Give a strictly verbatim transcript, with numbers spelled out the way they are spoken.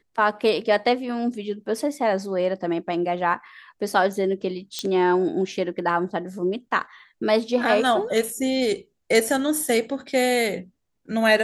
Fala que, que eu até vi um vídeo, não sei se era zoeira também, para engajar, o pessoal dizendo que ele tinha um, um cheiro que dava vontade de vomitar. Mas de Ah, resto, não, esse, esse eu não sei porque não era